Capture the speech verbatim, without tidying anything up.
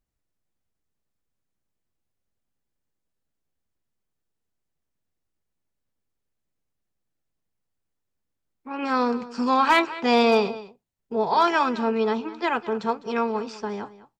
그러면 그거 할 때 뭐 어려운 점이나 힘들었던 점 이런 거 있어요?